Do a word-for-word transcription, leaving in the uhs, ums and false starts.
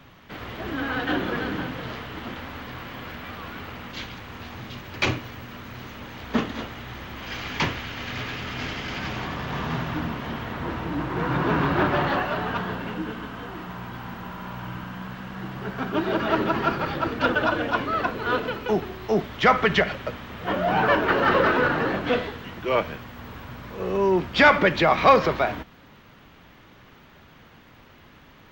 Ooh, ooh, jump and jump. Go ahead. Oh, jump at Jehoshaphat.